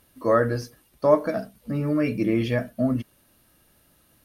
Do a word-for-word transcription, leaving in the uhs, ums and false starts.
cordas toca em uma igreja onde